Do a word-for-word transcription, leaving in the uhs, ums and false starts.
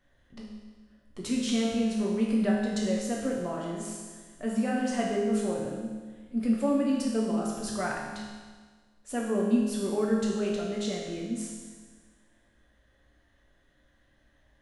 The two champions were reconducted to their separate lodges, as the others had been before them, in conformity to the laws prescribed. Several mutes were ordered to wait on the champions.